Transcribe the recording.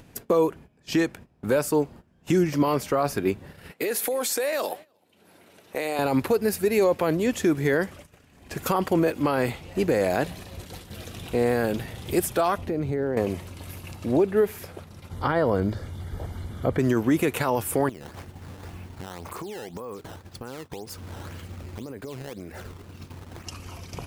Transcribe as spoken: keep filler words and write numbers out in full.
boat, ship, vessel, huge monstrosity, is for sale. And I'm putting this video up on YouTube here to complement my eBay ad. And it's docked in here in Woodruff Island up in Eureka, California. Now, cool boat. It's my uncle's. I'm gonna go ahead and